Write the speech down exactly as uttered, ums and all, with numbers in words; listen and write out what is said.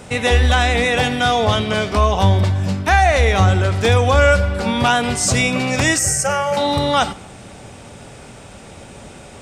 They're late and no one to go home. Hey, all of the workmen sing this song.